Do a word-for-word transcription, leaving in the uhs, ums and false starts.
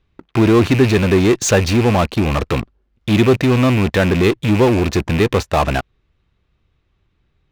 പുരോഹിത ജനതയെ സജീവമാക്കി ഉണർത്തും. ഇരുപത്തിയൊന്നാം നൂറ്റാണ്ടിലെ യുവ ഊർജത്തിന്റെ പ്രസ്താവന.